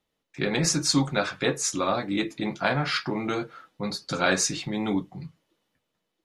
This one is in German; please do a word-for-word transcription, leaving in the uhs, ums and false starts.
Der nächste Zug nach Wetzlar geht in einer Stunde und dreißig Minuten